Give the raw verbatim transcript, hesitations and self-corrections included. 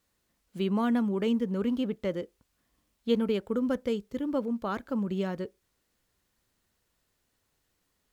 விமானம் உடைந்து நொறுங்கிவிட்டது. என்னுடைய குடும்பத்தை திரும்பவும் பார்க்க முடியாது.